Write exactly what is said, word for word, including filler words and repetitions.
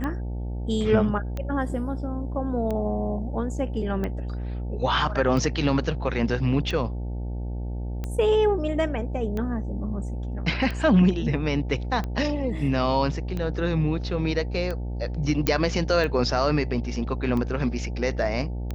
y lo más que nos hacemos son como once kilómetros. ¡Guau! Pero once kilómetros corriendo es mucho. Sí, humildemente ahí nos hacemos once kilómetros. Humildemente. No, once kilómetros es mucho. Mira que ya me siento avergonzado de mis veinticinco kilómetros en bicicleta, ¿eh?